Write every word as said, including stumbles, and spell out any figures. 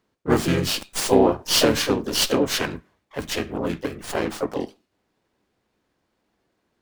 Reviews for Social Distortion have generally been favourable.